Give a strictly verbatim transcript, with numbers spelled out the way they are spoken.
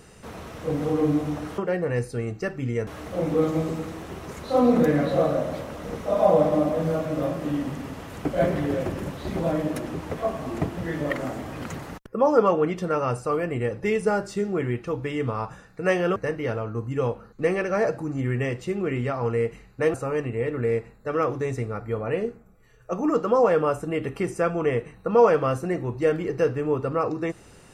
တို့တိုင်းနဲ့ဆိုရင်ကျပ်ဘီလီယံဆောင်းနေရစားတယ်အပေါ်မှာအများကြီးတော့ဒီအဲ့ဒီစီဝိုင်းထောက်ပြီးပြောတာတမောင်ငယ်မှာဝန်ကြီးဌာနကဆောင်ရွက်နေတဲ့အသေးစားချင်းငွေတွေထုတ်ပေးရေးမှာတနိုင်ငံလုံးတန်းတရာလောက်လိုပြီးတော့နိုင်ငံတကာရဲ့အကူအညီတွေနဲ့ချင်းငွေတွေရအောင်လဲနိုင်ငံဆောင်ရွက်နေတယ်လို့လည်းသမ္မတဦးသိန်းစိန်ကပြောပါတယ်အခုလိုတမောင်ဝယ်မှာစနစ်တစ်ခေတ်စမ်းဖို့နဲ့တမောင်ဝယ်မှာစနစ်ကိုပြန်ပြီးအသက်သွင်းဖို့သမ္မတဦးသိန်း